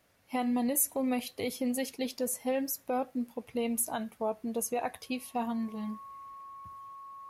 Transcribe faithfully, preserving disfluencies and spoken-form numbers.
Herrn Manisco möchte ich hinsichtlich des Helms-Burton-Problems antworten, dass wir aktiv verhandeln.